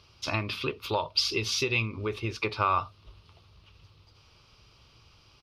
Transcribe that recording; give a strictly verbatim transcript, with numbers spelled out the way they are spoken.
and flip-flops is sitting with his guitar.